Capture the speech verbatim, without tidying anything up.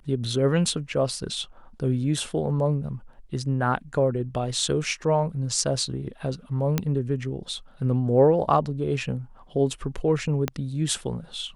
The observance of justice, though useful among them, is not guarded by so strong a necessity as among individuals, and the moral obligation holds proportion with the usefulness.